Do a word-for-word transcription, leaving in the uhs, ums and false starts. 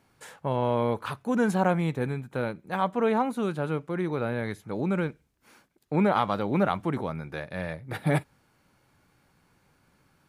어, 가꾸는 사람이 되는 듯한, 야, 앞으로 향수 자주 뿌리고 다녀야겠습니다. 오늘은, 오늘, 아, 맞아. 오늘 안 뿌리고 왔는데, 예.